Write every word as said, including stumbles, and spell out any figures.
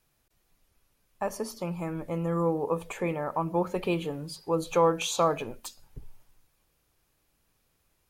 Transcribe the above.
Assisting him in the role of trainer on both occasions was George Sargent.